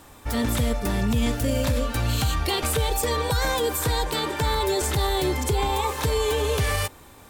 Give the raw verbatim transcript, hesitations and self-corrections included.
В конце планеты, как сердце мается, когда не знают, где ты.